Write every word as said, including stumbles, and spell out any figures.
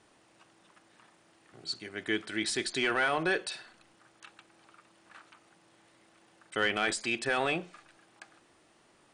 Just give a good three sixty around it. Very nice detailing.